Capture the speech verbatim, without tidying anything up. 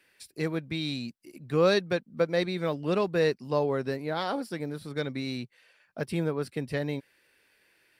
It would be good, but but maybe even a little bit lower than, you know, I was thinking this was gonna be a team that was contending